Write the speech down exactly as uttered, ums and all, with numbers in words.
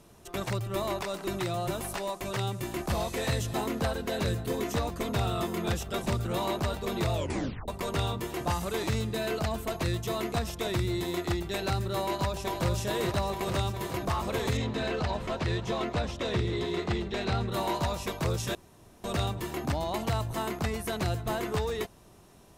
خود را با دنیا رسوا کنم تا که عشقم در دل تو جا کنم، عشق خود را با دنیا رسوا کنم. بهر این دل آفت جان گشته ای، این دلم را عاشق تو شیدا کنم. بهر این دل آفت جان گشته ای، این دلم را عاشق تو شیدا کنم. ماه لبخند میزند بر روی